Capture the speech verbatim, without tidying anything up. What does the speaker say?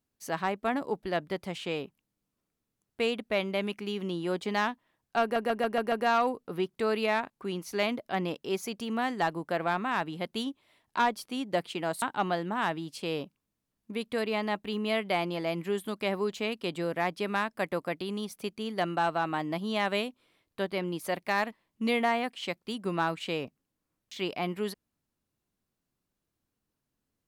સહાય પણ ઉપલબ્ધ થશે. પેઇડ પેન્ડેમિક લીવની યોજના અગાઉ વિક્ટોરિયા, ક્વીન્સલેન્ડ અને એસીટીમાં લાગુ કરવામાં આવી હતી. આજથી દક્ષિણ ઓસ્ટ્રેલિયામાં અમલમાં આવી છે. વિક્ટોરિયાના પ્રીમિયર ડેનિયલ એન્ડ્રુઝનું કહેવું છે કે જો રાજ્યમાં કટોકટીની સ્થિતિ લંબાવવામાં નહીં આવે તો તેમની સરકાર નિર્ણાયક શક્તિ ગુમાવશે. શ્રી એન્ડ્રુઝ